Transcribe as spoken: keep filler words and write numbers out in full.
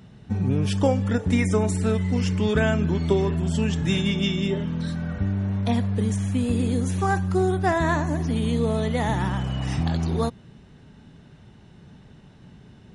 Uns concretizam-se posturando todos os dias. É preciso acordar e olhar a tua